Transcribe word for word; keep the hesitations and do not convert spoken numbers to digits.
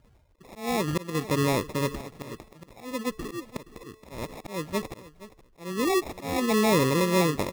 and visited the note to the basement at the end of the piece, and visited, and glanced at the name in the window.